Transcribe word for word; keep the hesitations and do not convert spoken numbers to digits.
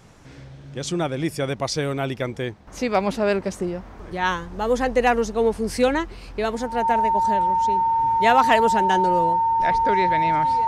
Que es una delicia de paseo en Alicante. Sí, vamos a ver el castillo. Ya, vamos a enterarnos de cómo funciona y vamos a tratar de cogerlo, sí. Ya bajaremos andando luego. A Asturias venimos.